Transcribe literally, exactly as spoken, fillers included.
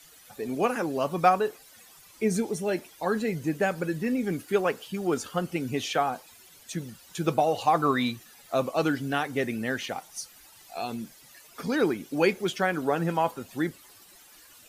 And what I love about it is it was like R J did that, but it didn't even feel like he was hunting his shot to to the ball hoggery of others not getting their shots. Um, clearly, Wake was trying to run him off the three